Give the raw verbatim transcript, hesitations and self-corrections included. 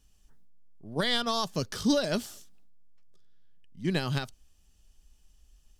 ran off a cliff, you now have